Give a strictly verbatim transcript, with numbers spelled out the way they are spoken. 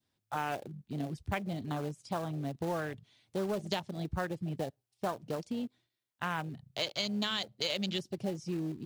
uh, you know, was pregnant and I was telling my board, there was definitely part of me that felt guilty. Um, and not, I mean, just because you,